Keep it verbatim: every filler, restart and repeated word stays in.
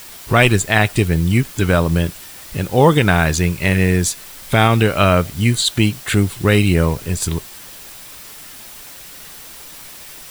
Wright is active in youth development and organizing and is founder of Youth Speak Truth Radio.